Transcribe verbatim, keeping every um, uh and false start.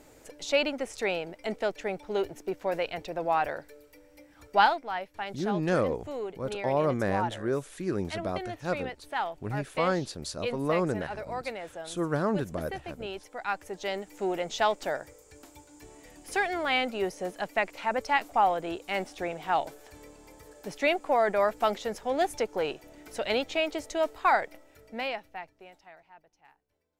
shading the stream and filtering pollutants before they enter the water. Wildlife finds you shelter know and food what near are a man's waters. Real feelings and about the, the heavens itself when he fish, finds himself alone in the heavens, surrounded by the heavens. Needs for oxygen, food, and shelter. Certain land uses affect habitat quality and stream health. The stream corridor functions holistically, so any changes to a part may affect the entire habitat.